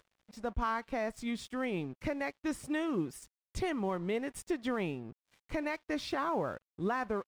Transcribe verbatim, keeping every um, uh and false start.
the podcast you stream. Connect the snooze, ten more minutes to dream. Connect the shower, lather